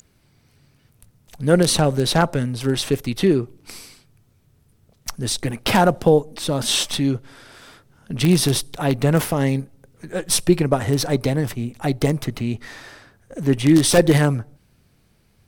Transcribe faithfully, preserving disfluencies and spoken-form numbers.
Notice how this happens, verse fifty-two. This is going to catapult us to Jesus identifying, uh, speaking about his identity. Identity. The Jews said to him,